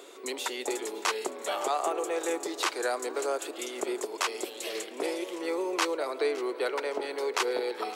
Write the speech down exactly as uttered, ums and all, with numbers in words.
Mimshi de Luke, Alone Pichikara, Member Fiki, Vivo, Made Mew, Mew, on the Rubialone Menu,